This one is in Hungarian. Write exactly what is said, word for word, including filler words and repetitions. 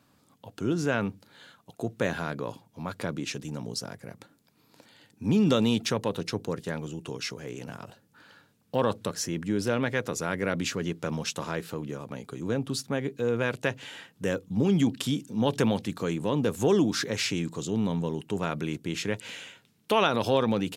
A Plzen, a Koppenhága, a Maccabi és a Dinamo Zágráb. Mind a négy csapat a csoportján az utolsó helyén áll. Arattak szép győzelmeket, a Zágráb is, vagy éppen most a Haifa, ugye, amelyik a Juventust megverte, de mondjuk ki, matematikai van, de valós esélyük az onnan való továbblépésre. Talán a harmadik